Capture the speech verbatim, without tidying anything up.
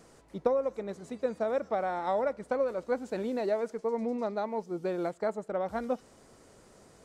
y todo lo que necesiten saber para ahora que está lo de las clases en línea. Ya ves que todo el mundo andamos desde las casas trabajando.